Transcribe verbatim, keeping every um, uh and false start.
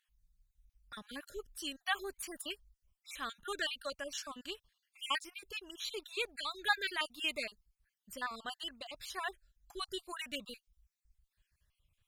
আমার খুব চিন্তা হচ্ছে যে সাম্প্রদায়িকতার সঙ্গে রাজনীতি মিশে গিয়ে দাঙ্গানা লাগিয়ে দেয়, যা আমাদের ব্যবসার ক্ষতি করে দেবে।